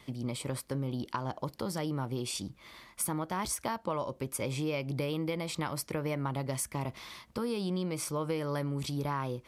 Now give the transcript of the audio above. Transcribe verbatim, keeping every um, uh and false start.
než roztomilý, ale o to zajímavější. Samotářská poloopice žije kde jinde než na ostrově Madagaskar. To je jinými slovy lemuří ráj.